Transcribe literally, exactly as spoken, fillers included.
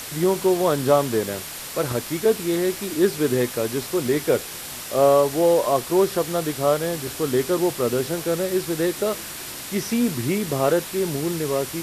विधियों को वो अंजाम दे रहे हैं। पर हकीकत ये है कि इस विधेयक का जिसको लेकर वो आक्रोश अपना दिखा रहे हैं, जिसको लेकर वो प्रदर्शन कर रहे हैं, इस विधेयक का किसी भी भारत के मूल निवासी